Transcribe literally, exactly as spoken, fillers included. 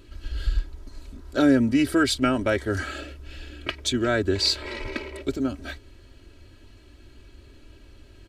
I am the first mountain biker to ride this with a mountain bike.